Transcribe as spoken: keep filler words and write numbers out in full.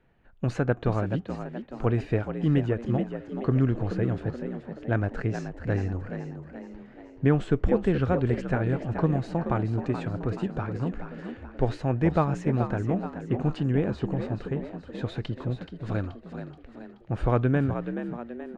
On s'adaptera vite pour les faire immédiatement, comme nous le conseille en fait la matrice d'Eisenhower. Mais on se protégera de l'extérieur en commençant par les noter sur un post-it par exemple, pour s'en débarrasser mentalement et continuer à se concentrer sur ce qui compte vraiment. On fera de même